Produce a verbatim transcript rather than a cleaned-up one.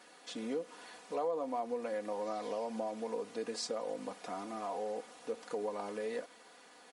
siiyo labada maamulna ay noqdaan laba maamul oo dirisa oo mataana oo dadka walaaleeya